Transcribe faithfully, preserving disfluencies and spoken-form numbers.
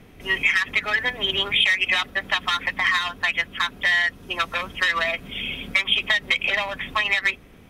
You have to go to the meeting. She already dropped the stuff off at the house. I just have to, you know, go through it. And she said that it'll explain everything.